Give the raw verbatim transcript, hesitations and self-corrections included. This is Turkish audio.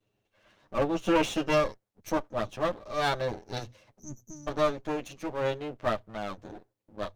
Ama bu süreçte de çok maç var. Yani e, burada Victor için çok önemli bir partnerdi. Bak